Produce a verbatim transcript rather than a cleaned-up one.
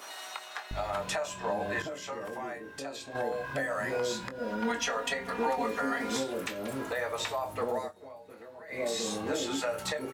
uh, test roll. These are certified test roll bearings, which are tapered roller bearings. They have a softer Rockwell than a race. This is a tip